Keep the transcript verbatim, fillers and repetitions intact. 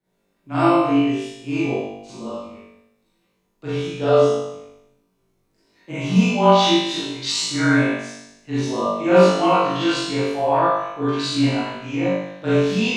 Not only is he able to love you, but he does love you. And he wants you to experience his love. He doesn't want it to just be afar or just be an idea, but he